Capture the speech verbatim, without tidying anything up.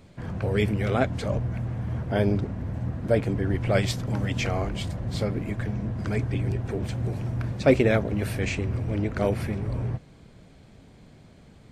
or even your laptop, and they can be replaced or recharged so that you can make the unit portable. Take it out when you're fishing or when you're golfing or